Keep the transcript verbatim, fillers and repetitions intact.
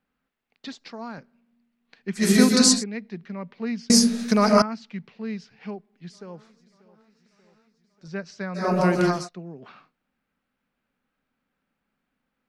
Just try it. If you feel disconnected, can I please, can I ask you, please help yourself? Does that sound not very pastoral?